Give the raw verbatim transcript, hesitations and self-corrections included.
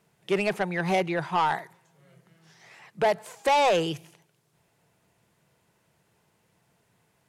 Getting it from your head to your heart. But faith